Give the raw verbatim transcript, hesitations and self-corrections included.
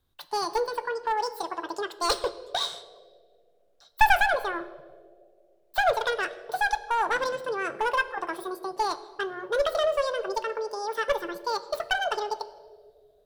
全然そこにこうリーチすることができなくてそうそうそうなんですよ。そうなんですよ。なんか私は結構ワーホリの人には語学学校とかおすすめしていて、あの何かしらのそういうなんか身近なコミュニティをさまず探して、でそこからなんか広げて